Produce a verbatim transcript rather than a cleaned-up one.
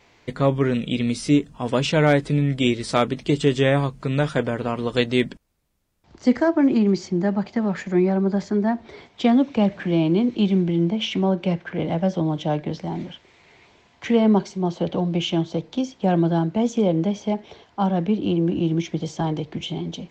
Dekabrın iyirmisi hava şəraitinin qeyri-sabit keçəcəyi haqqında xəbərdarlıq edib. Dekabrın iyirmisində Bakıda və Abşeron yarımadasında cənub-qərb küləyinin iyirmi birində şimal-qərb küləyi əvəz olunacağı gözlənilir. Küləyin maksimal sürəti on beş on səkkiz, yarımadanın bəzi yerlərində isə arabir iyirmi iyirmi üç metr saniyədə güclənəcək.